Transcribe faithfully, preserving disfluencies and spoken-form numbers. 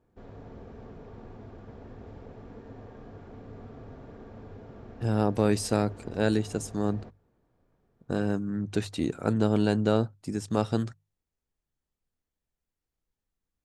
Ja, aber ich sag ehrlich, dass man ähm, durch die anderen Länder, die das machen,